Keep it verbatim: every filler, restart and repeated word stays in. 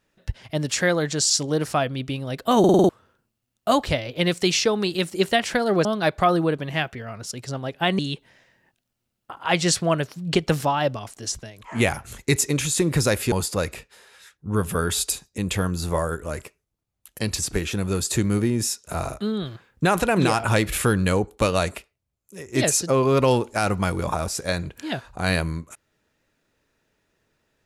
And the trailer just solidified me being like, oh, okay. And if they show me, if if that trailer was long, I probably would have been happier, honestly, because I'm like, I need, I just want to get the vibe off this thing. Yeah, it's interesting because I feel most like reversed in terms of our like anticipation of those two movies. Uh, mm. Not that I'm not yeah. hyped for Nope, but like it's yeah, a, a little out of my wheelhouse, and yeah. I am